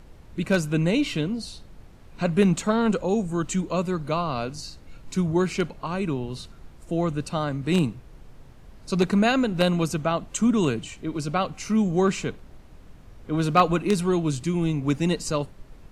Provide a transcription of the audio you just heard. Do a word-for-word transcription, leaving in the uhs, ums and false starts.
because the nations had been turned over to other gods to worship idols for the time being. So the commandment then was about tutelage. It was about true worship. It was about what Israel was doing within itself